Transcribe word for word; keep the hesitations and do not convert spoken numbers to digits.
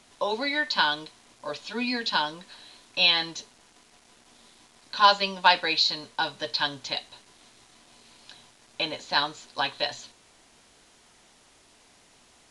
over your tongue or through your tongue and causing vibration of the tongue tip. And it sounds like this.